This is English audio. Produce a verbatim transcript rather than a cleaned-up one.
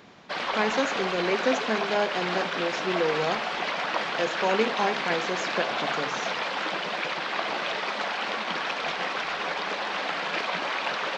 Prices in the latest tender ended mostly lower as falling oil prices spurred bidders.